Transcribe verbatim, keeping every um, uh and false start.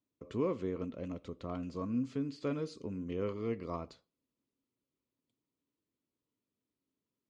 Temperatur während einer totalen Sonnenfinsternis um mehrere Grad.